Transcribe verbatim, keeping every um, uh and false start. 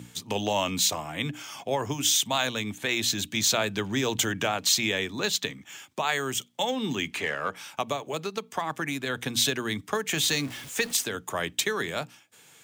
the lawn sign or whose smiling face is beside the Realtor dot c a listing. Buyers only care about whether the property they're considering purchasing fits their criteria